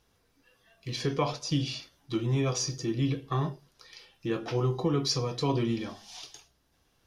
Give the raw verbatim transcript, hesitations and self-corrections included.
Il fait partie de l'université Lille un et a pour locaux l'observatoire de Lille un.